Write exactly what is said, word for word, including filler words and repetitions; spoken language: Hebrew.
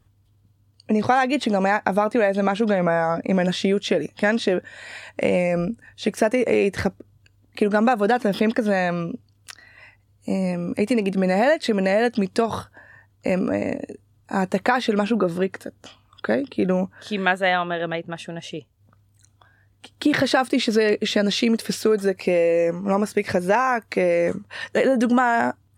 אני יכולה להגיד שגם היה, עברתי אולי איזה משהו גם עם, ה, עם הנשיות שלי, כן? ש, שקצת התחפ... כאילו גם בעבודה, לפעמים כזה, הייתי נגיד מנהלת שמנהלת מתוך העתקה של משהו גברי קצת, אוקיי? כאילו... כי מה זה היה אומר אם היית משהו נשי? כי חשבתי שזה, שאנשים יתפסו את זה כלא מספיק חזק, לדוגמה,